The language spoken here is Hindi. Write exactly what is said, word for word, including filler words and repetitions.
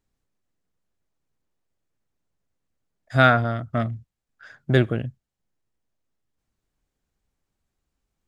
हाँ हाँ हाँ, बिल्कुल।